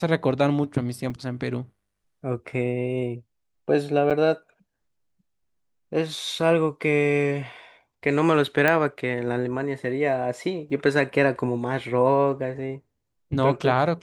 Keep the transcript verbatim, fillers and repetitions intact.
hace recordar mucho mis tiempos en Perú. Ok, pues la verdad es algo que, que no me lo esperaba, que en la Alemania sería así. Yo pensaba que era como más rock, así. No, Pero pues, claro,